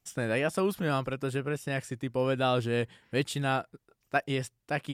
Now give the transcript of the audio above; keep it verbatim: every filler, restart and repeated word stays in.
Tak ja sa usmievam, pretože presne ak si ty povedal, že väčšina je taký